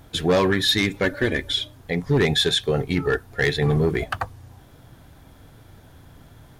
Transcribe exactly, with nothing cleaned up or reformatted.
It was well received by critics, including Siskel and Ebert praising the movie.